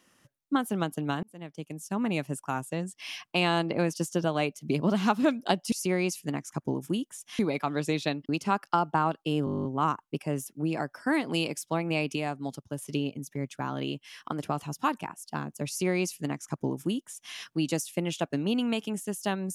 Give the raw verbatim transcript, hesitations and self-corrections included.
months and months and months and have taken so many of his classes. And it was just a delight to be able to have a, a two series for the next couple of weeks, two-way conversation. We talk about a lot because we are currently exploring the idea of multiplicity and spirituality on the twelfth House podcast. Uh, it's our series for the next couple of weeks. We just finished up a meaning-making systems